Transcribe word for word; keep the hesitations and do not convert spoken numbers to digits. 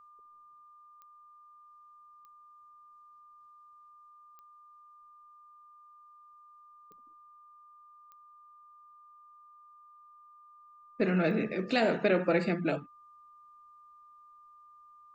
Pero no es, claro, pero por ejemplo,